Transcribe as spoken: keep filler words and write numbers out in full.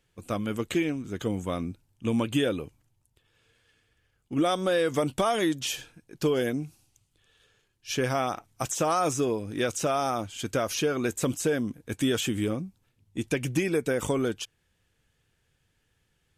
אותם מבקרים, זה כמובן לא מגיע לו. אולם ון פריג' טוען שההצעה הזו היא הצעה שתאפשר לצמצם את אי השוויון, היא תגדיל את היכולת